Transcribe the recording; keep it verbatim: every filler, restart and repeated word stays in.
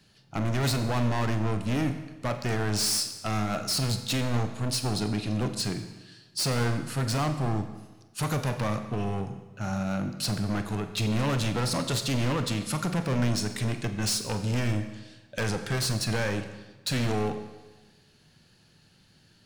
I mean, there isn't one Māori worldview, but there is uh, sort of general principles that we can look to. So, for example, whakapapa, or uh, some people may call it genealogy, but it's not just genealogy. Whakapapa means the connectedness of you as a person today to your